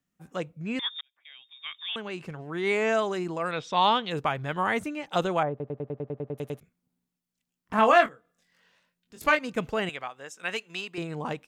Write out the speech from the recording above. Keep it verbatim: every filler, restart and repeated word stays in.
like music. The only way you can really learn a song is by memorizing it. Otherwise, however, despite me complaining about this, and I think me being like